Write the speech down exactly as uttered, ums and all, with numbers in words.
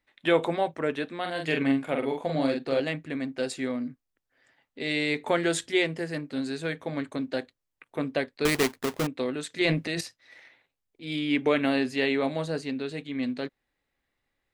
Yo como project manager me encargo como de toda la implementación eh, con los clientes, entonces soy como el contac- contacto directo con todos los clientes y bueno, desde ahí vamos haciendo seguimiento